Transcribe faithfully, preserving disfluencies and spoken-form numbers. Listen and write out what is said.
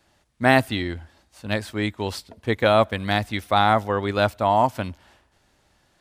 Matthew. So next week we'll pick up in Matthew five where we left off. And